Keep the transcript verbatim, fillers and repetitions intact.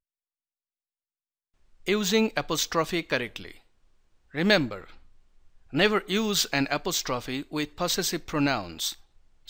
Using apostrophe correctly. Remember, never use an apostrophe with possessive pronouns